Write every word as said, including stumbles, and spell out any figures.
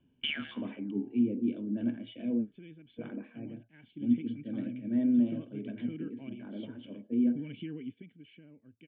أشرح الجزئية دي أو إن أنا أشاور على حاجة. ممكن كمان كمان طيب أنا هكتب اسمك على لوحة شرفية.